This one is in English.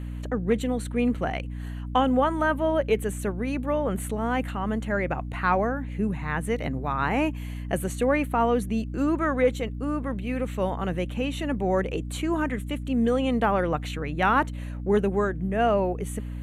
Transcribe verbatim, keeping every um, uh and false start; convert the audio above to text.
original screenplay. On one level, it's a cerebral and sly commentary about power, who has it and why, as the story follows the uber-rich and uber-beautiful on a vacation aboard a two hundred fifty million dollars luxury yacht where the word no is